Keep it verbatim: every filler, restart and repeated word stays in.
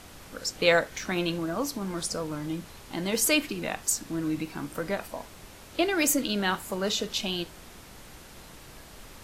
They're training wheels when we're still learning, and they're safety nets when we become forgetful. In a recent email, Felicia Chain